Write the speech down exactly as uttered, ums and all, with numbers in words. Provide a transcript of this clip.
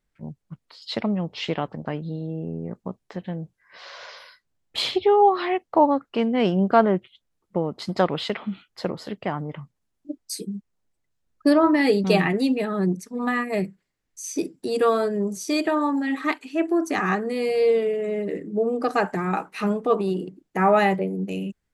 뭐 실험용 쥐라든가 이것들은 필요할 것 같긴 해. 인간을 뭐 진짜로 실험체로 쓸 게 아니라. 그치. 그러면 이게 응, 아니면 정말 시- 이런 실험을 하- 해보지 않을 뭔가가 나, 방법이 나와야 되는데.